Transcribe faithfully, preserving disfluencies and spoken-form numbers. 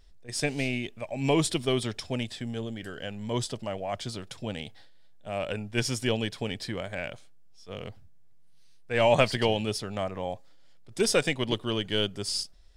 They sent me, the, most of those are twenty-two millimeter, and most of my watches are twenty. Uh, and this is the only twenty-two I have. So they all have to go on this or not at all. But this, I think, would look really good. This